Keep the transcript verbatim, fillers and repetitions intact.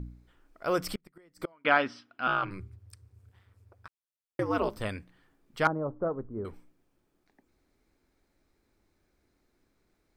All right, let's keep the grades going, guys. Um, Littleton. Johnny, I'll start with you.